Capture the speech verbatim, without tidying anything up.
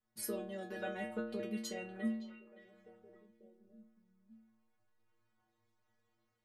sogno della me quattordicenne.